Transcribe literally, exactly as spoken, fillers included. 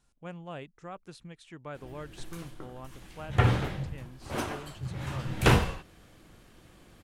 When light, drop this mixture by the large spoonful onto flat tins several inches apart.